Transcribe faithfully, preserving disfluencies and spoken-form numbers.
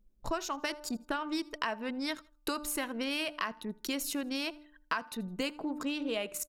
proche en fait qui t'invite à venir t'observer, à te questionner, à te découvrir et à expérimenter